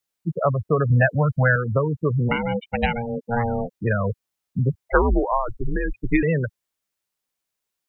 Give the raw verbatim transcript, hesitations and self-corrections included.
of a sort of network where those who have managed to, you know, the terrible odds have managed to get in